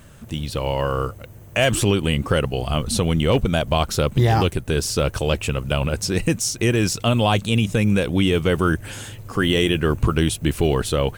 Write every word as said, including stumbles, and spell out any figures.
These are absolutely incredible. Uh, so when you open that box up and yeah. you look at this uh, collection of donuts, it's it is unlike anything that we have ever created or produced before. So